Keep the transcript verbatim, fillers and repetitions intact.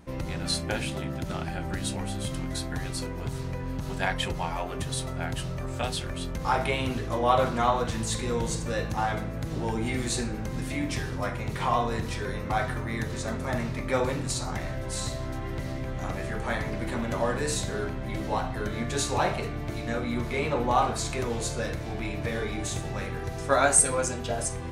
and especially did not have resources to experience it with, with actual biologists, with actual professors. I gained a lot of knowledge and skills that I will use in the future, like in college or in my career, because I'm planning to go into science. Um, if you're planning to become an artist, or you want, or you just like it, you know, you gain a lot of skills that will be very useful later. For us, it wasn't just